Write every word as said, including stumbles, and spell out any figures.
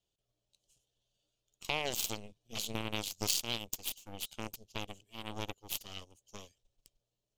Carlson is known as "the scientist" for his contemplative and analytical style of play.